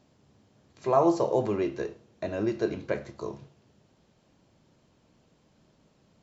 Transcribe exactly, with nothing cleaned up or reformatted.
Flowers are overrated and a little impractical.